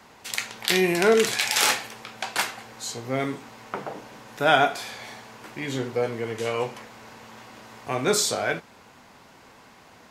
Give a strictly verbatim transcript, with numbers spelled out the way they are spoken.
And so then that, these are then going to go on this side.